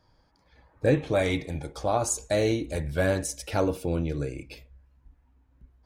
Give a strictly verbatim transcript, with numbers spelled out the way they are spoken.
They played in the Class A Advanced California League.